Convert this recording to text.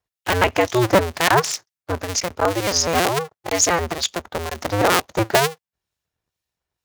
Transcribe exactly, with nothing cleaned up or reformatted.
En aquest últim cas, la principal divisió és entre espectrometria òptica